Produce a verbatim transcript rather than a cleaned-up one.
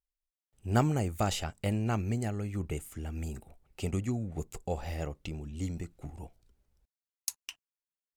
Nam Naivasha en nam minyalo yude flamingo, kendo jowuoth ohero timo limbe kuro.